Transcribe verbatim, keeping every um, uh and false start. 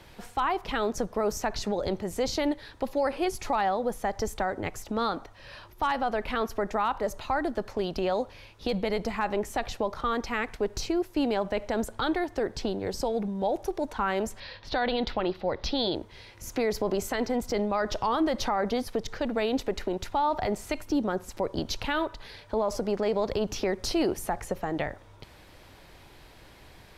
Five counts of gross sexual imposition before his trial was set to start next month. Five other counts were dropped as part of the plea deal. He admitted to having sexual contact with two female victims under thirteen years old multiple times starting in twenty fourteen. Spears will be sentenced in March on the charges, which could range between twelve and sixty months for each count. He'll also be labeled a tier two sex offender.